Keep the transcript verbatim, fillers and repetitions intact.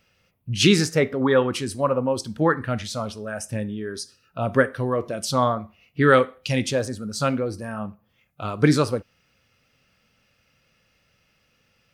Jesus Take the Wheel, which is one of the most important country songs of the last ten years. Uh, Brett co-wrote that song. He wrote Kenny Chesney's When the Sun Goes Down. Uh, but he's also like,